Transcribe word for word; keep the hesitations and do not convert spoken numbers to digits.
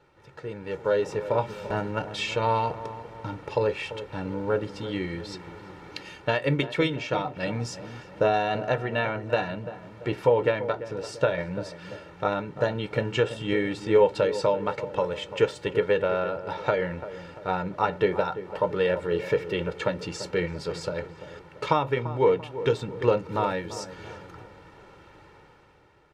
To clean the abrasive off, and that's sharp and polished and ready to use. Now in between sharpenings, then every now and then, before going back to the stones, um, then you can just use the Autosol metal polish just to give it a, a hone. Um, I do that probably every fifteen or twenty spoons or so. Carving wood doesn't blunt knives.